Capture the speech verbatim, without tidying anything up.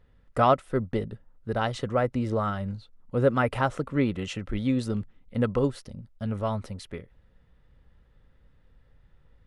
God forbid that I should write these lines, or that my Catholic readers should peruse them in a boasting and vaunting spirit.